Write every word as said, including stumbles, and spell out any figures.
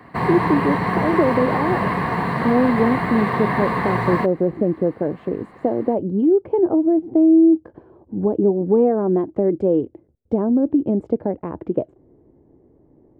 You can just tell where they are. I want you to help shoppers overthink your groceries so that you can overthink what you'll wear on that third date. Download the Instacart app to get